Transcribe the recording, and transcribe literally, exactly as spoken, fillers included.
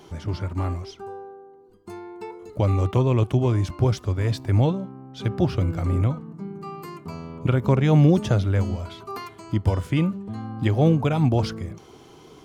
de sus hermanos. Cuando todo lo tuvo dispuesto de este modo, se puso en camino. Recorrió muchas leguas y por fin llegó a un gran bosque.